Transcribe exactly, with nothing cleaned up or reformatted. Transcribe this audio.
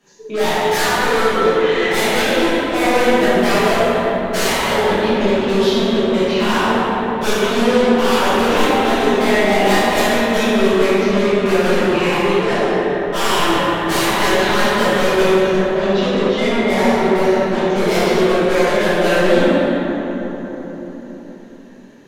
Yeah, absolutely. And I think pairing the diet with active communication with the child is huge. Uh, you have to understand that not everything is going to make you a good athlete. Um, I had a chance of maybe disappoint you with gym as you disappointed as you were growing and learning.